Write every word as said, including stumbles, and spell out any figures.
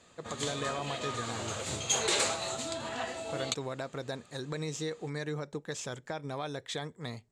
પગલાં લેવા માટે જણાવ્યું હતું. પરંતુ વડાપ્રધાન એલ્બનીઝીએ ઉમેર્યું હતું કે સરકાર નવા લક્ષ્યાંકને